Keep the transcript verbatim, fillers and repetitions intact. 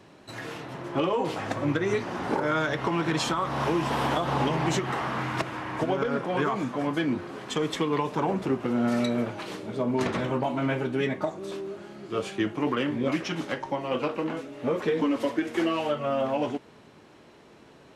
Hallo, André. Uh, ik kom lekker eens staan. Oei, ja, nog een bezoek. Kom maar binnen, kom maar uh, binnen, ja. kom maar binnen. Ik zou iets willen laten rondroepen. Uh, is dat mogelijk in verband met mijn verdwenen kat? Dat is geen probleem. Ja. Rietje, ik ga uh, zetten. Oké. Okay. Ik ga een papiertje halen en uh, alles op.